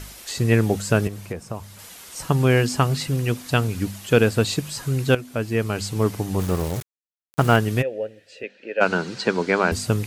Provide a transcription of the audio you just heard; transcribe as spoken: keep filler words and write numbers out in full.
신일 목사님께서 사무엘상 십육 장 육 절에서 십삼 절까지의 말씀을 본문으로 하나님의 원칙이라는 제목의 말씀